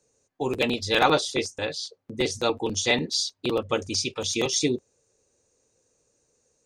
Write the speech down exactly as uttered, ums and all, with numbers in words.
Organitzarà les festes des del consens i la participació ciutadana.